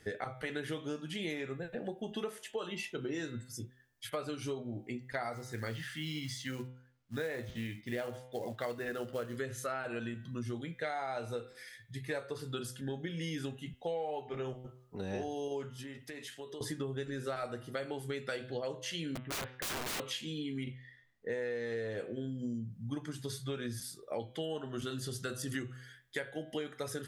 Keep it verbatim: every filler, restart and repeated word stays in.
apenas jogando dinheiro, né? Uma cultura futebolística mesmo, tipo assim, de fazer o jogo em casa ser mais difícil, né? De criar um, um caldeirão pro adversário ali no jogo em casa, de criar torcedores que mobilizam, que cobram, é. ou de ter tipo, uma torcida organizada que vai movimentar e empurrar o time, que vai ficar o time, é, um grupo de torcedores autônomos da sociedade civil que acompanha o que está sendo